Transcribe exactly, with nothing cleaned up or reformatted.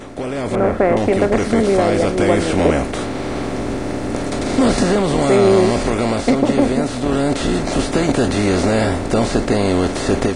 Qual é a avaliação que o prefeito faz até este momento? Nós fizemos uma, uma programação de eventos durante os trinta dias, né? Então você tem, você teve